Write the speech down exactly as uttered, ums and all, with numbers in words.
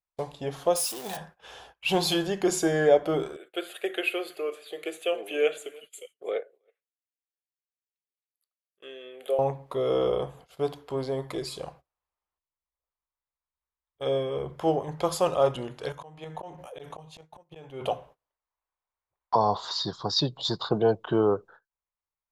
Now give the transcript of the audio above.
Donc il est facile. Je me suis dit que c'est un peu peut-être quelque chose d'autre. C'est une question Mhm. piège, c'est pour ça. Ouais. Hmm, Donc euh, je vais te poser une question. Euh, pour une personne adulte, elle combien, com- elle contient combien de dents? Ah, c'est facile. Tu sais très bien que